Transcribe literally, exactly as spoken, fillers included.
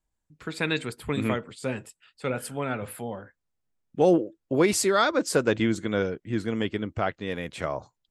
percentage was twenty-five percent. Mm-hmm. So that's one out of four. Well, Wasey Rabbit said that he was gonna he was gonna make an impact in the N H L.